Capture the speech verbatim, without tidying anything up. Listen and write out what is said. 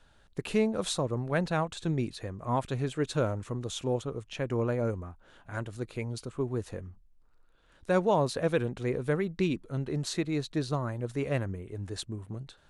The king of Sodom went out to meet him after his return from the slaughter of Chedorlaomer and of the kings that were with him. There was evidently a very deep and insidious design of the enemy in this movement.